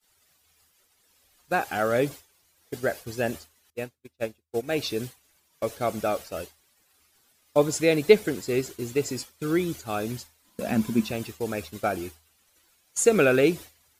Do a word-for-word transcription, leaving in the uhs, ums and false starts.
That arrow could represent the enthalpy change of formation of carbon dioxide. Obviously, the only difference is, is this is three times the enthalpy change of formation value. Similarly,